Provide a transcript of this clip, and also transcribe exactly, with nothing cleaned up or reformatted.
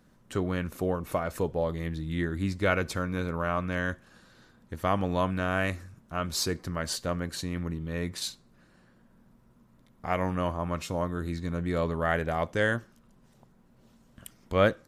to win four and five football games a year. He's got to turn this around there. If I'm alumni, I'm sick to my stomach seeing what he makes. I don't know how much longer he's going to be able to ride it out there. But